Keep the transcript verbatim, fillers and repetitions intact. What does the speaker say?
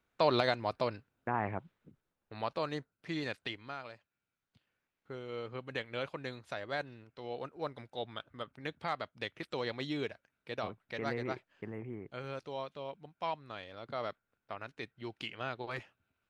ต้นแล้วกันหมอต้นได้ครับผมหมอต้นนี่พี่เนี่ยติ๋มมากเลยคือคือเป็นเด็กเนิร์ดคนหนึ่งใส่แว่นตัวอ้วนๆกลมๆอ่ะแบบนึกภาพแบบเด็กที่ตัวยังไม่ยืดอ่ะเก็ตดโอ้อกเก็ตว่าเก็ตเลยพี่ว่าเก็ตเลยพี่เออตัวตัวป้อมๆหน่อยแล้วก็แบบตอนนั้นติดยูกิมากเว้ย